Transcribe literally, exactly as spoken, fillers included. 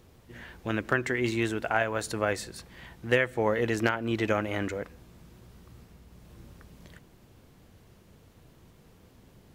when the printer is used with iOS devices. Therefore, it is not needed on Android.